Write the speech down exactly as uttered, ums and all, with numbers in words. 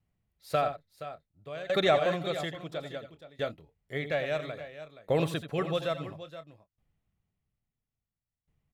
Sir, ଦୟାକରି ଆପଣଙ୍କ ସିଟ୍‌କୁ ଚାଲିଯାଆନ୍ତୁ। ଏଇଟା ଏୟାରଲାଇନ୍, କୌଣସି ଫୁଡ୍ ବଜାର ନୁହଁ।